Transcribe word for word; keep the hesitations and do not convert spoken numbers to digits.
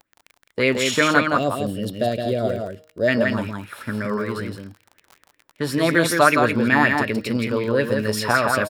They had shown up often in his backyard, randomly, for no reason. His neighbors thought he was mad to continue to live in this house